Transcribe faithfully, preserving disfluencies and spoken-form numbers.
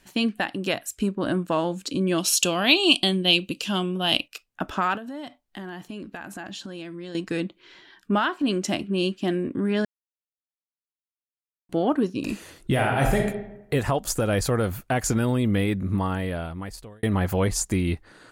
I think that gets people involved in your story and they become like a part of it. And I think that's actually a really good marketing technique and really bored with you. Yeah, I think it helps that I sort of accidentally made my uh, my story and my voice the